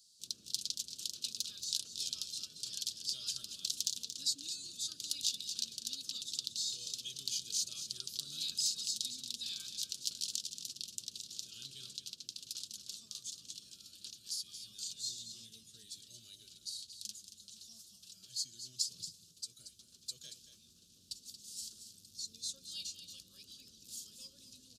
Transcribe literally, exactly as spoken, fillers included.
Circulation, like right here. Might already be normal.